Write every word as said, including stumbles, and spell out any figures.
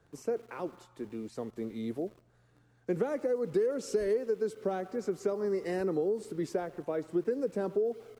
set out to do something evil. In fact, I would dare say that this practice of selling the animals to be sacrificed within the temple